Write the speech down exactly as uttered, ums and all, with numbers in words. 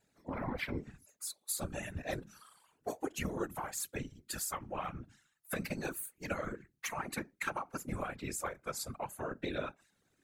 Well, I shall leave this also, man. And what would your advice be to someone thinking of, you know, trying to come up with new ideas like this and offer a better